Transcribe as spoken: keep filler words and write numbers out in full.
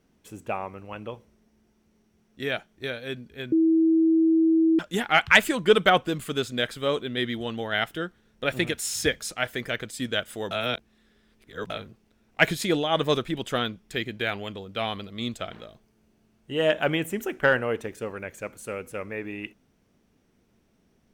This is Dom and Wendell. Yeah, yeah, and and yeah, I, I feel good about them for this next vote and maybe one more after. But I think mm-hmm. at six, I think I could see that for. Uh, uh, I could see a lot of other people try and take it down, Wendell and Dom. In the meantime, though. Yeah, I mean, it seems like Paranoia takes over next episode, so maybe